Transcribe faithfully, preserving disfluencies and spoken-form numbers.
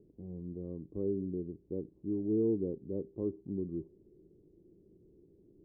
and uh, praying that if that's your will, that that person would receive